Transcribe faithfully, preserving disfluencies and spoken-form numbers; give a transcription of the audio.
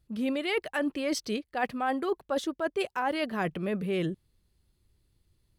घिमिरेक अन्त्येष्टि काठमाण्डूक पशुपति आर्यघाटमे भेल।